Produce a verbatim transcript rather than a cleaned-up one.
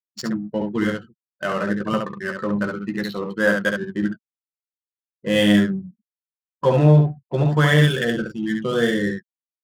Sí, un poco curioso. Ahora que tengo la oportunidad de preguntarte a ti, que sos de, de Argentina. Eh, ¿cómo, cómo fue el, el recibimiento de,